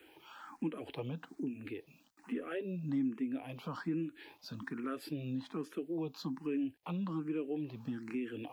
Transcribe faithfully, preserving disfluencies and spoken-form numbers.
und auch damit umgehen. Die einen nehmen Dinge einfach hin, sind gelassen, nicht aus der Ruhe zu bringen. Andere wiederum, die begehren